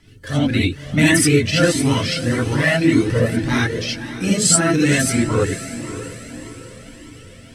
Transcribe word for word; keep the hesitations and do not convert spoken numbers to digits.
Company, Manscaped just launched their brand new Perfect Package inside the Manscaped Perfect.